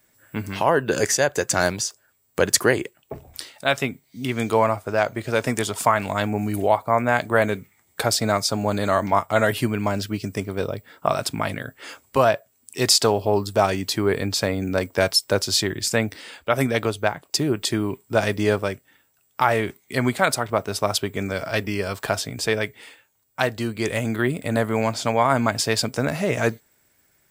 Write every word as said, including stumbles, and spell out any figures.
Mm-hmm. Hard to accept at times, but it's great. And I think even going off of that, because I think there's a fine line when we walk on that. Granted, cussing out someone in our in our human minds, we can think of it like, oh, that's minor, but it still holds value to it and saying like that's that's a serious thing. But I think that goes back too to the idea of like I and we kind of talked about this last week in the idea of cussing. Say like I do get angry, and every once in a while I might say something that hey I